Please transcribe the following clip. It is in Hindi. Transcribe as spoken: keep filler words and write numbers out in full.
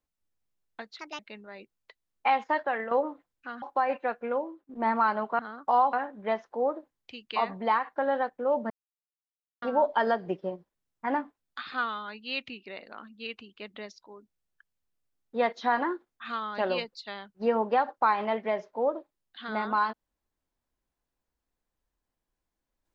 अच्छा, ब्लैक एंड वाइट। ऐसा कर लो, हाँ ऑफ वाइट रख लो मेहमानों का, हाँ ऑफ ड्रेस कोड, ठीक और है। ब्लैक कलर रख लो कि वो हाँ अलग दिखे, है ना? हाँ ये ठीक रहेगा, ये ठीक है ड्रेस कोड। ये अच्छा है ना? हाँ ये चलो, अच्छा है। ये हो गया फाइनल ड्रेस कोड। हाँ मेहमान